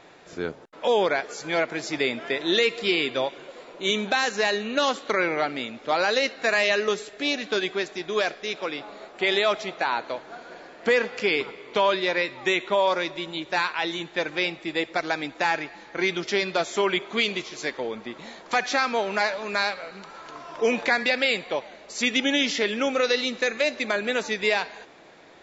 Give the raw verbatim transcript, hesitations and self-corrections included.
Sì. Ora, signora Presidente, le chiedo, in base al nostro regolamento, alla lettera e allo spirito di questi due articoli che le ho citato, perché togliere decoro e dignità agli interventi dei parlamentari riducendo a soli quindici secondi? Facciamo una, una, un cambiamento, si diminuisce il numero degli interventi ma almeno si dia